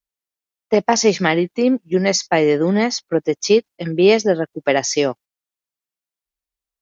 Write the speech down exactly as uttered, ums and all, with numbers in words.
Té passeig marítim i un espai de dunes protegit en vies de recuperació.